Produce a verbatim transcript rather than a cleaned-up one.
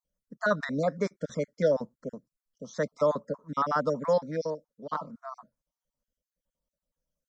Vabbè, mi ha detto sette otto, su sette otto, ma vado proprio, guarda,